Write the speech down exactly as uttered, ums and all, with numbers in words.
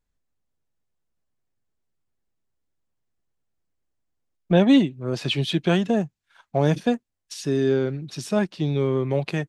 Mais oui, heu, c'est une super idée. En effet, c'est, hem, c'est ça qui nous manquait.